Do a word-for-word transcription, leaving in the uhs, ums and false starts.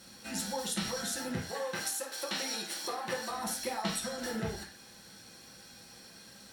Worst person in the world except for me. Bob the Moscow terminal.